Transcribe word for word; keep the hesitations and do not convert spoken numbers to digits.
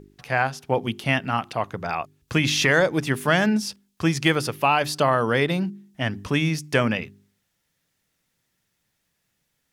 podcast, What We Can't Not Talk About. Please share it with your friends. Please give us a five-star rating, and please donate.